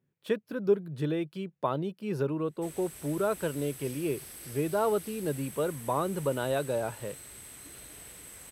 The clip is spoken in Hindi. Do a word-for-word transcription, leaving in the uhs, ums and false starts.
चित्रदुर्ग जिले की पानी की जरूरतों को पूरा करने के लिए वेदावती नदी पर बांध बनाया गया है।